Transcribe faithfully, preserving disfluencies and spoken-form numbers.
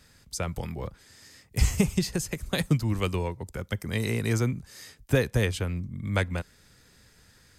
szempontból. És ezek nagyon durva dolgok, tehát nekem, én ezen te, teljesen megment.